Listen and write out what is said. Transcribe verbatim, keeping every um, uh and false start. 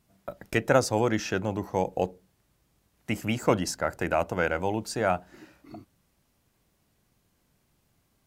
Keď teraz hovoríš jednoducho o tých východiskách tej dátovej revolúcie,